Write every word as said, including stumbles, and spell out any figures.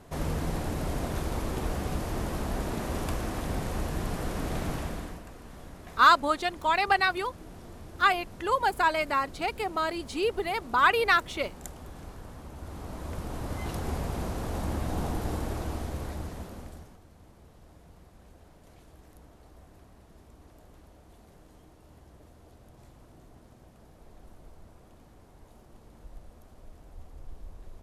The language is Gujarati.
આ ભોજન કોણે બનાવ્યું? આ એટલું મસાલેદાર છે કે મારી જીભને બાળી નાખશે.